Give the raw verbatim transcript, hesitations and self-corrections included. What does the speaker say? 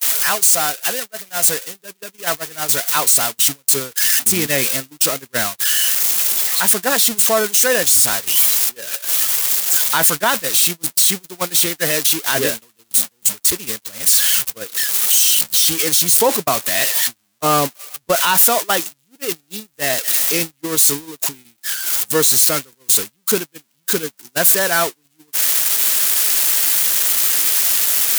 outside. I didn't recognize her in W W E. I recognized her outside when she went to T N A and Lucha Underground. I forgot she was part of the Straight Edge Society. Yeah. I forgot that she was she was the one that shaved her head. She I yeah. didn't know there was titty implants, but she and she spoke about that. Um, but I felt like you didn't need that in your soliloquy versus Thunder Rosa. You could have been you could have left that out when you were